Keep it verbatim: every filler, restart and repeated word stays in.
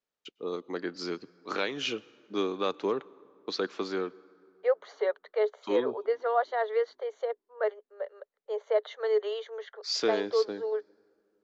uh, como é que é dizer, range de, de ator, consegue fazer. Eu percebo que tu queres dizer, tudo. O Denzel Washington às vezes tem, sempre, tem certos maneirismos que sim, têm todos sim. os